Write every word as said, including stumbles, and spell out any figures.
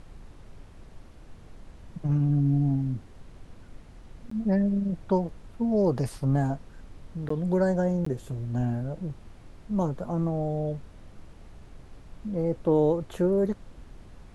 うーん。えーと、そうですね。どのぐらいがいいんでしょうね。まあ、あの、えーと、中